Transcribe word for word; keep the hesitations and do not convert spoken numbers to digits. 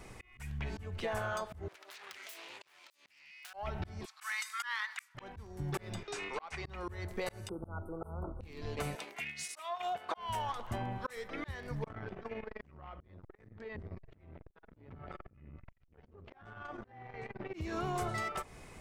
and you can't fool. All these great men were doing robbing, raping, kidnapping and killing. So-called great men were doing robbing, raping, kidnapping. You can't blame you.